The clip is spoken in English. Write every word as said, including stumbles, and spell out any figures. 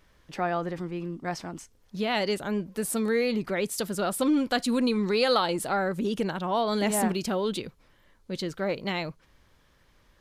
try all the different vegan restaurants. Yeah, it is. And there's some really great stuff as well. Some that you wouldn't even realise are vegan at all unless yeah. somebody told you, which is great. Now,